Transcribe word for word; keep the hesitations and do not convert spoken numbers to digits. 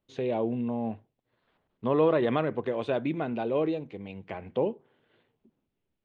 sé, aún no no logra llamarme, porque, o sea, vi Mandalorian, que me encantó